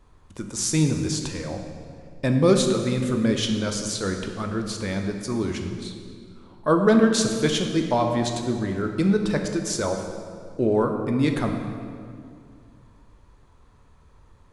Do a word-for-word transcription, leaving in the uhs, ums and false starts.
at the scene of this tale, and most of the information necessary to understand its allusions are rendered sufficiently obvious to the reader in the text itself or in the accompaniment.